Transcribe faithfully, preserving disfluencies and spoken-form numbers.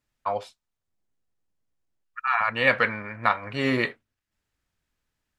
House อ่าอันนี้เป็นหนังที่